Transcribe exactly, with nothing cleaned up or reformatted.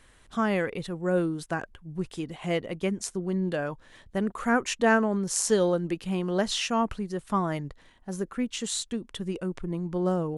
Higher it arose, that wicked head, against the window, then crouched down on the sill and became less sharply defined as the creature stooped to the opening below.